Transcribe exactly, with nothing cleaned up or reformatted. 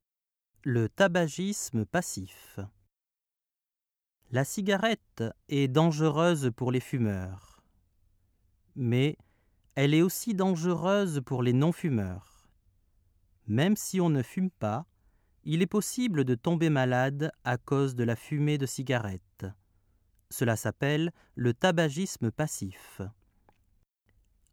Le tabagisme passif. La cigarette est dangereuse pour les fumeurs, mais elle est aussi dangereuse pour les non-fumeurs. Même si on ne fume pas, il est possible de tomber malade à cause de la fumée de cigarette. Cela s'appelle le tabagisme passif.